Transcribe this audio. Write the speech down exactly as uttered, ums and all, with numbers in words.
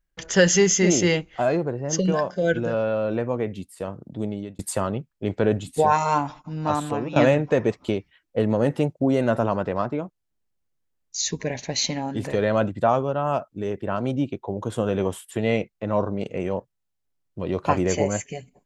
Cioè, sì, sì, Sì, sì, allora io per sono esempio d'accordo. l- l'epoca egizia, quindi gli egiziani, l'impero egizio, Wow, mamma mia, assolutamente perché è il momento in cui è nata la matematica, super il affascinante. teorema di Pitagora, le piramidi, che comunque sono delle costruzioni enormi e io voglio capire come, Pazzesche.